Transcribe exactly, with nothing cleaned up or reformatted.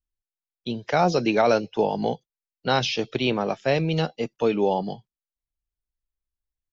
In casa di galantuomo nasce prima la femmina e poi l'uomo.